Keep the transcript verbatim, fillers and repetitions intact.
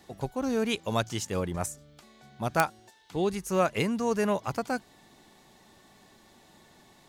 心よりお待ちしております。また当日は沿道での温か